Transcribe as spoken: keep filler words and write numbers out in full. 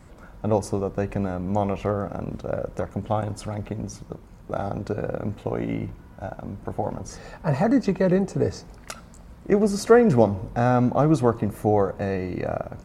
and also that they can uh, monitor and uh, their compliance rankings and uh, employee um, performance. And how did you get into this? It was a strange one. Um, I was working for a uh,